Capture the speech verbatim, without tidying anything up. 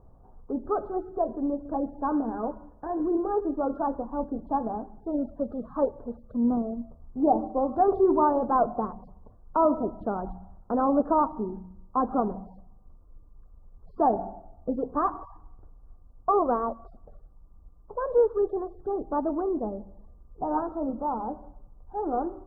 We've got to escape from this place somehow, and we might as well try to help each other. Seems pretty hopeless to me. Yes, well, don't you worry about that. I'll take charge, and I'll look after you, I promise. So, is it packed? All right. I wonder if we can escape by the window. There aren't any bars. Hang on.